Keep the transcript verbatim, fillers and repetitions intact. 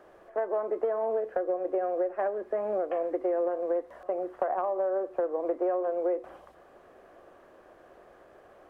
We're going to be dealing with, we're going to be dealing with housing, we're going to be dealing with things for elders, we're going to be dealing with